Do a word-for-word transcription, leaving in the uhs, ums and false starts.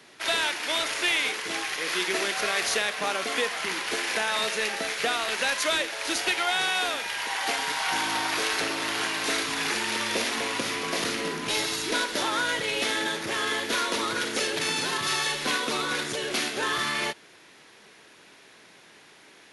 Back, we'll see if you can win tonight's jackpot of fifty thousand dollars. That's right, so stick around. It's my party and I cry if I want to, cry if I want to, cry.